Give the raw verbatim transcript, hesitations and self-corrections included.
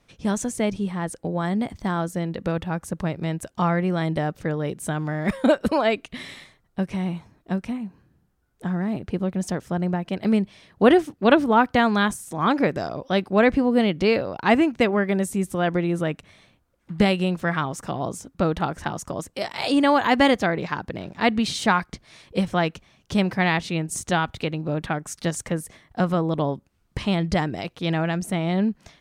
He also said he has one thousand Botox appointments already lined up for late summer. Like, okay, okay. All right. People are going to start flooding back in. I mean, what if, what if lockdown lasts longer though? Like, what are people going to do? I think that we're going to see celebrities like begging for house calls, Botox house calls. You know what? I bet it's already happening. I'd be shocked if like Kim Kardashian stopped getting Botox just because of a little pandemic. You know what I'm saying?